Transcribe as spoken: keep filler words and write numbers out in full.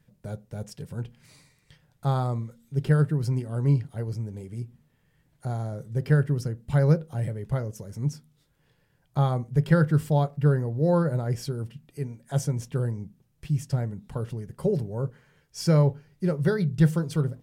that that's different. Um, the character was in the Army. I was in the Navy. Uh, the character was a pilot. I have a pilot's license. Um, the character fought during a war, and I served in essence during peacetime and partially the Cold War. So, you know, very different sort of